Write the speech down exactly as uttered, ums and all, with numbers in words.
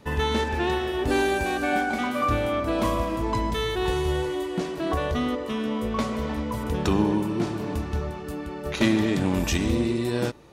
Tu que um dia